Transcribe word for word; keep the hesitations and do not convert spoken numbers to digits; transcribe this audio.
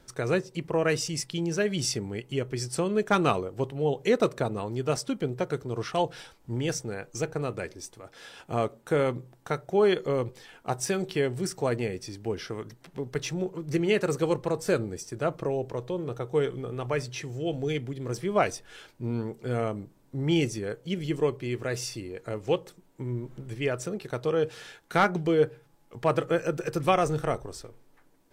сказать и про российские независимые и оппозиционные каналы. Вот, мол, этот канал недоступен, так как нарушал местное законодательство. К какой оценке вы склоняетесь больше? Почему? Для меня это разговор про ценности, да, про, про то, на, какой, на базе чего мы будем развивать медиа и в Европе, и в России. Вот две оценки, которые как бы... Под... Это два разных ракурса.